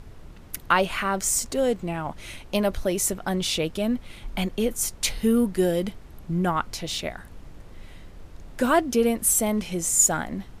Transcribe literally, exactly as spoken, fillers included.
I have stood now in a place of unshaken, and it's too good not to share. God didn't send his son